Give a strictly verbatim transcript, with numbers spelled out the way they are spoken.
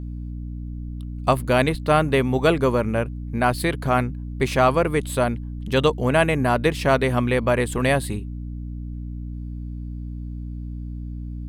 ਅਫ਼ਗ਼ਾਨਿਸਤਾਨ ਦੇ ਮੁਗ਼ਲ ਗਵਰਨਰ ਨਾਸਿਰ ਖ਼ਾਨ ਪਿਸ਼ਾਵਰ ਵਿੱਚ ਸਨ ਜਦੋਂ ਉਨ੍ਹਾਂ ਨੇ ਨਾਦਿਰ ਸ਼ਾਹ ਦੇ ਹਮਲੇ ਬਾਰੇ ਸੁਣਿਆ ਸੀ।